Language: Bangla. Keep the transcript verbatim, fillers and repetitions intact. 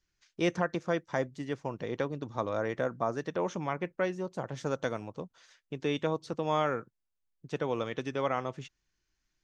A thirty five five G যে ফোনটা, এটাও কিন্তু ভালো। আর এটার বাজেট, এটা অবশ্য মার্কেট প্রাইস হচ্ছে আঠাশ হাজার টাকার মতো, কিন্তু এইটা হচ্ছে তোমার, যেটা বললাম, এটা যদি আবার আনঅফিসিয়াল